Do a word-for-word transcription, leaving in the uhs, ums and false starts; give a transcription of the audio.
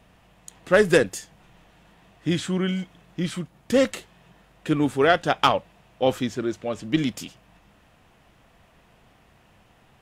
president, he should he should take Ken Ofori-Atta out of his responsibility.